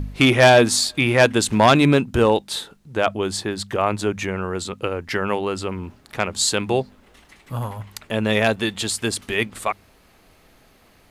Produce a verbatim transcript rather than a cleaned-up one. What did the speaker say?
He has he had this monument built that was his gonzo journalism, uh, journalism kind of symbol. Oh. And they had the, just this big fuck